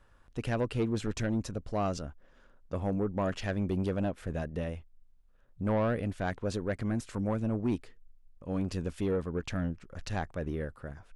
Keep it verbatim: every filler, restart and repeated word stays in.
The cavalcade was returning to the plaza, the homeward march having been given up for that day. Nor, in fact, was it recommenced for more than a week, owing to the fear of a return attack by the aircraft.